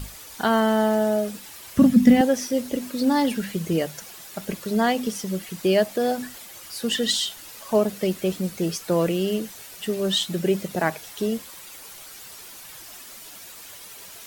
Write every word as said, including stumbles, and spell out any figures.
А, първо трябва да се припознаеш в идеята. А припознавайки се в идеята, слушаш хората и техните истории, чуваш добрите практики